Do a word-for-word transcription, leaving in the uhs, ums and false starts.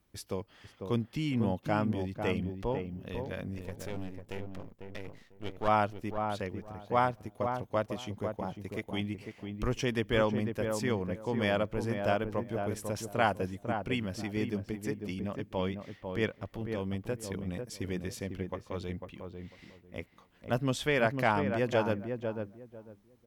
questo, questo continuo, continuo cambio di tempo, tempo eh, l'indicazione di tempo è due quarti, segue tre quarti, quattro quarti e cinque quarti, che quindi procede per aumentazione, come a rappresentare proprio questa strada di cui prima si vede un pezzettino e poi per appunto aumentazione si vede sempre qualcosa in più. Ecco, l'atmosfera cambia già dal